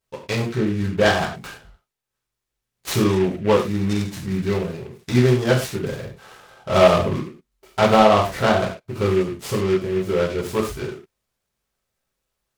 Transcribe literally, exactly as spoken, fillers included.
anchor you back to what you need to be doing. Even yesterday, um, I got off track because of some of the things that I just listed.